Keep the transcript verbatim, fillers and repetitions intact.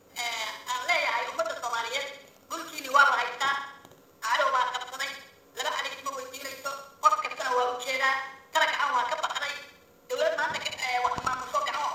aan leeyahay ummadda Soomaaliyeed dhulkiini waa la haystaa cadow baa qabsaday laba adeeg ma weydiinayso qof kastana waa u jeedaa kala gacan waa ka baxday dawlad maanta wax maamusho gacan